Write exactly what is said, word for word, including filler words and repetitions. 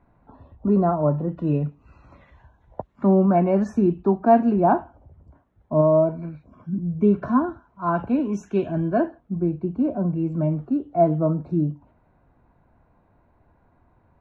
बिना ऑर्डर किए। तो मैंने रिसीव तो कर लिया और देखा आके इसके अंदर बेटी के एंगेजमेंट की एल्बम थी।